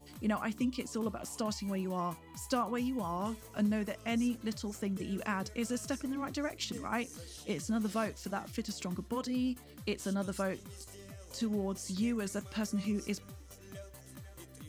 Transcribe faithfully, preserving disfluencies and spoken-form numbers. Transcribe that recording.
You know, I think it's all about starting where you are. Start where you are and know that any little thing that you add is a step in the right direction, right? It's another vote for that fitter, stronger body. It's another vote towards you as a person who is